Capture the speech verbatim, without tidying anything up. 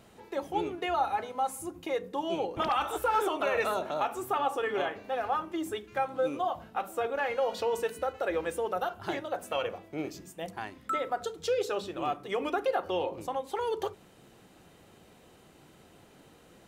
で本ではありますけど、まあ厚さはそのぐらいです。厚さはそれぐらい。だからワンピースいっかんぶんの厚さぐらいの小説だったら読めそうだなっていうのが伝われば嬉しいですね。で、まあちょっと注意してほしいのは、読むだけだとそのそのと